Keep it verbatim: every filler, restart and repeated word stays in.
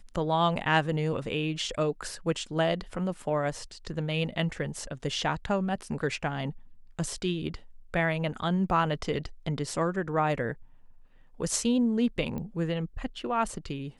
the long avenue of aged oaks which led from the forest to the main entrance of the Chateau Metzengerstein, a steed, bearing an unbonneted and disordered rider, was seen leaping with an impetuosity